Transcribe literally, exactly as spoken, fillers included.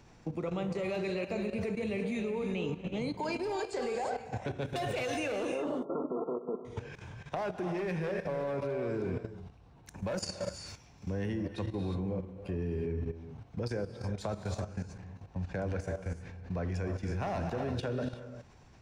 वो पूरा मन जाएगा अगर लड़का गलती कर दिया लड़की हो नहीं, नहीं कोई भी हो चलेगा बस हेल्दी हो। हाँ तो ये है और बस मैं ही सबको बोलूँगा कि बस यार हम साथ कर सकते हैं, हम ख्याल रख सकते हैं, बाकी सारी चीज़ें हाँ जब इंशाल्लाह